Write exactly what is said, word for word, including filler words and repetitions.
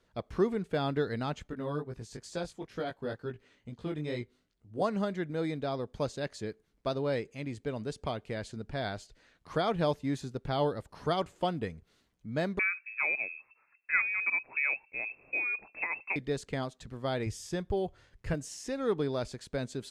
a proven founder and entrepreneur with a successful track record, including a one hundred million dollars plus exit. By the way, Andy's been on this podcast in the past. CrowdHealth uses the power of crowdfunding, member discounts to provide a simple, considerably less expensive